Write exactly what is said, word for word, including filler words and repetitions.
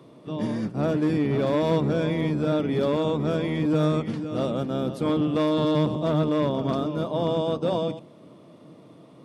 علی یا حیدر یا حیدر لعنت الله علی من عاداک